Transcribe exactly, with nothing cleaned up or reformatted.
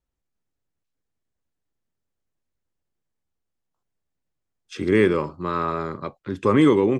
Ci credo, ma il tuo amico comunque